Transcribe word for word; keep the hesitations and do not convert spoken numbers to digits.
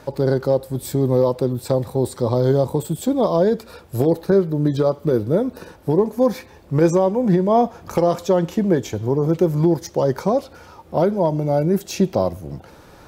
Տեղեկատվությունը, ատելության խոսքը, հայհոյախոսությունը այդ որդերն ու միջատներն են, որոնք որ մեզանում հիմա խրախճանքի մեջ են, որովհետև լուրջ պայքար այնուամենայնիվ չի տարվում։